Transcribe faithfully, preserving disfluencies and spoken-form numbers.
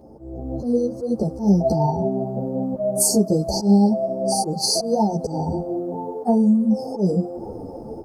微微的爱岛赐给他所需要的恩惠。